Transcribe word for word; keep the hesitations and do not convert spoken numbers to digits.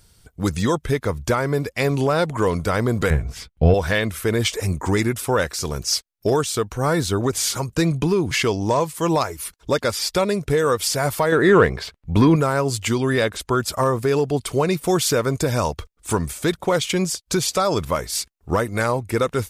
with your pick of diamond and lab-grown diamond bands, all hand-finished and graded for excellence. Or surprise her with something blue she'll love for life, like a stunning pair of sapphire earrings. Blue Nile's jewelry experts are available twenty-four seven to help, from fit questions to style advice. Right now, get up to